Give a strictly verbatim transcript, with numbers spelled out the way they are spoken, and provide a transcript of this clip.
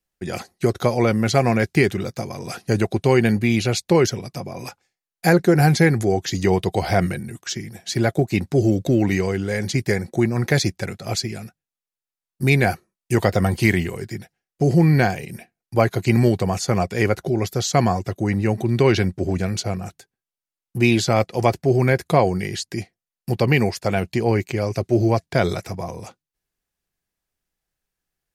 jotka olemme sanoneet tietyllä tavalla ja joku toinen viisas toisella tavalla. Älköön hän sen vuoksi joutoko hämmennyksiin, sillä kukin puhuu kuulijoilleen siten, kuin on käsittänyt asian. Minä, joka tämän kirjoitin, puhun näin, vaikkakin muutamat sanat eivät kuulosta samalta kuin jonkun toisen puhujan sanat. Viisaat ovat puhuneet kauniisti, mutta minusta näytti oikealta puhua tällä tavalla.